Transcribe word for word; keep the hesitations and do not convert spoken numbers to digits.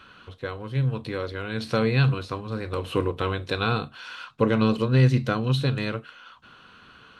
Nos quedamos sin motivación en esta vida, no estamos haciendo absolutamente nada, porque nosotros necesitamos tener